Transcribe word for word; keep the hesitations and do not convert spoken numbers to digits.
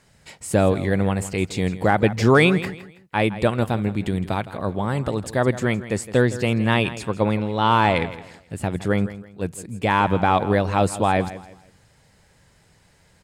So you're going to want to stay tuned. Grab a drink. I don't know if I'm going to be doing vodka or wine, but let's grab a drink this Thursday night. We're going live. Let's have a drink. Let's gab about Real Housewives.